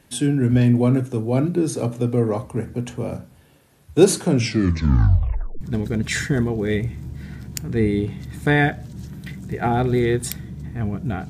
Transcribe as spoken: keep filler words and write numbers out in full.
soon remain one of the wonders of the Baroque repertoire. This concerto. Then we're going to trim away the fat, the eyelids, and whatnot.